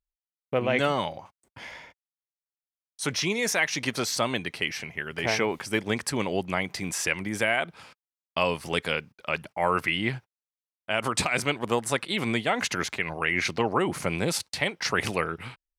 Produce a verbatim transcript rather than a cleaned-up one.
But like no. So Genius actually gives us some indication here. They okay. show because they link to an old nineteen seventies ad of like a an R V advertisement where it's like even the youngsters can raise the roof in this tent trailer.